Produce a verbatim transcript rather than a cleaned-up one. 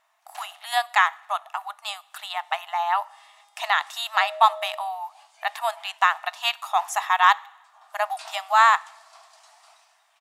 คุยเรื่องการปลดอาวุธนิวเคลียร์ไปแล้วขณะที่ไมค์ ปอมเปโอรัฐมนตรีต่างประเทศของสหรัฐระบุเพียงว่า